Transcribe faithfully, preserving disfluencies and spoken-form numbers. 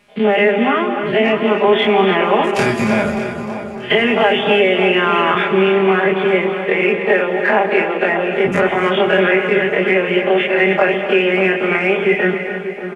Το ρεύμα, δεν έχουμε πόσιμο νερό. Δεν υπάρχει έννοια μήνυμαρκές, περίπτερο, κάτι εδώ πέρα. Και προφανώς όταν βρίσκεται τελειωτικός και δεν υπάρχει και η έννοια του να έχετε.